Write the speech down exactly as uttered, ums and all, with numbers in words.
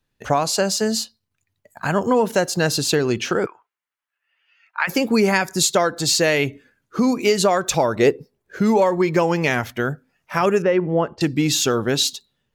processes, I don't know if that's necessarily true. I think we have to start to say, who is our target? Who are we going after? How do they want to be serviced?